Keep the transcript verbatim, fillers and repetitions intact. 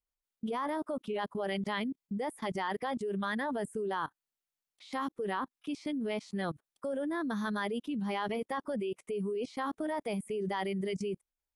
ग्यारह को किया क्वारंटाइन, दस हजार का जुर्माना वसूला। शाहपुरा, किशन वैष्णव। कोरोना महामारी की भयावहता को देखते हुए शाहपुरा तहसीलदार इंद्रजीत